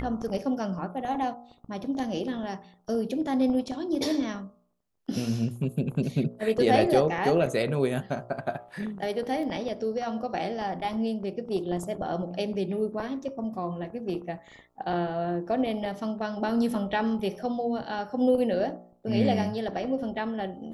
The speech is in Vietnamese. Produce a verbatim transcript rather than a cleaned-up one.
không? Tôi nghĩ không cần hỏi cái đó đâu, mà chúng ta nghĩ rằng là ừ chúng ta nên nuôi chó như thế nào. Tại vì tôi Vậy thấy là là chốt cả chốt là sẽ nuôi á. tại vì tôi thấy nãy giờ tôi với ông có vẻ là đang nghiêng về cái việc là sẽ bợ một em về nuôi quá, chứ không còn là cái việc ờ, có nên phân vân bao nhiêu phần trăm việc không mua ờ, không nuôi nữa. Tôi nghĩ là gần Ừ. như là bảy mươi phần trăm là